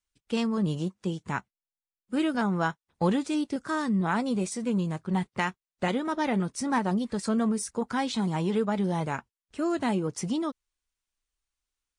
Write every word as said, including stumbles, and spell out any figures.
一権を握っていた。ブルガンは、オルジェイト・カーンの兄ですでに亡くなった、ダルマバラの妻ダギとその息子カイシャン・アユルバルアだ。兄弟を次の